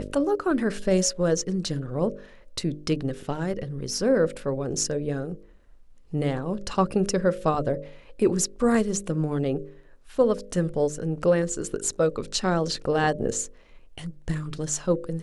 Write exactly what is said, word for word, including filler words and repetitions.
The look on her face was, in general, too dignified and reserved for one so young. Now, talking to her father, it was bright as the morning, full of dimples and glances that spoke of childish gladness and boundless hope and